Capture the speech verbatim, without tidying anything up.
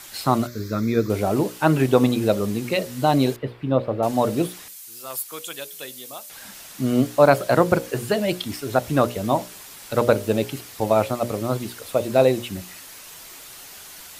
San za Miłego Żalu, Andrzej Dominik za Blondynkę, Daniel Espinosa za Morbius. Zaskoczenia tutaj nie ma. Oraz Robert Zemeckis za Pinokia. No, Robert Zemeckis, poważne naprawdę nazwisko. Słuchajcie, dalej lecimy.